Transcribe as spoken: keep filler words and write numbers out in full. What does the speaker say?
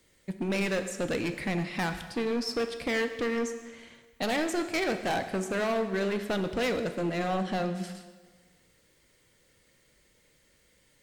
I've made it so that you kind of have to switch characters, and I was okay with that because they're all really fun to play with, and they all have